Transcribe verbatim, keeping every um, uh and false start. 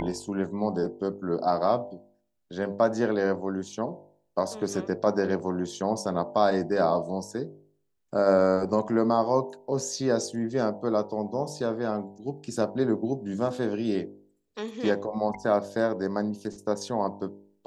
les soulèvements des peuples arabes. J'aime pas dire les révolutions parce que Mhm. c'était pas des révolutions, ça n'a pas aidé à avancer. Euh, donc le Maroc aussi a suivi un peu la tendance. Il y avait un groupe qui s'appelait le groupe du vingt février qui a Mhm. commencé à faire des manifestations un peu